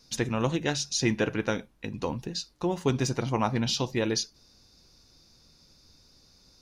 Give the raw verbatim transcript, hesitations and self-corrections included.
tecnológicas se interpretan, entonces, como fuentes de transformaciones sociales